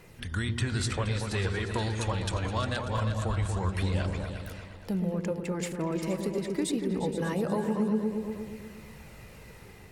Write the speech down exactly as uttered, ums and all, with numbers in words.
Agreed to this twentieth day of April twenty twenty-one at one forty-four p m De moord op George Floyd heeft de discussie doen oplaaien over hoe